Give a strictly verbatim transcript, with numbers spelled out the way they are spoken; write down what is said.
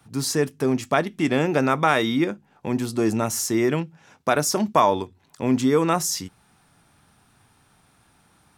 do sertão de Paripiranga, na Bahia, onde os dois nasceram, para São Paulo, onde eu nasci.